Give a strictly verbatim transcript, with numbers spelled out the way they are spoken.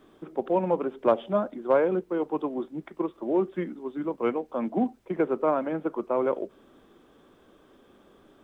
Popolnoma brezplačna, izvajali pa jo bodo vozniki prostovoljci z vozilom Renault Kangoo, ki ga za ta namen zagotavlja občina.